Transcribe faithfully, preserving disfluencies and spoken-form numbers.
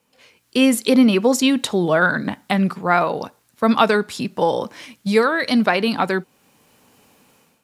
is it enables you to learn and grow from other people. You're inviting other